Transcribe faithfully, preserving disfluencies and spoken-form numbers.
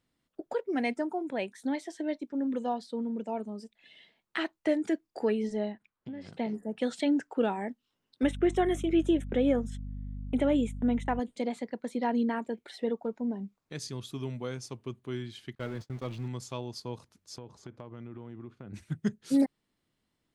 O corpo humano é tão complexo, não é só saber tipo o número de ossos ou o número de órgãos. Há tanta coisa nas tantas que eles têm de decorar, mas depois torna-se intuitivo para eles. Então é isso, também gostava de ter essa capacidade inata de perceber o corpo humano. É assim, eles estudam bué só para depois ficarem sentados numa sala só, só receitar Benuron e Ibuprofeno. Não.